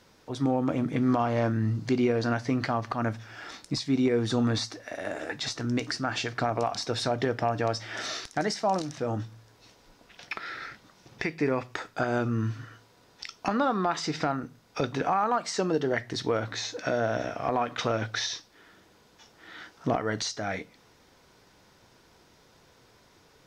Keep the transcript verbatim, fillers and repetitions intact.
was more in, in my um, videos, and I think I've kind of, this video is almost uh, just a mix mash of kind of a lot of stuff, so I do apologise. And this following film, picked it up. um, I'm not a massive fan of the, I like some of the director's works. uh, I like Clerks, I like Red State,